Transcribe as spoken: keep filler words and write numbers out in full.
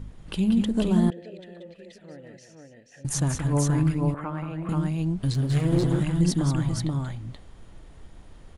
came to the land and sat roaring and crying, crying as a man of his mind.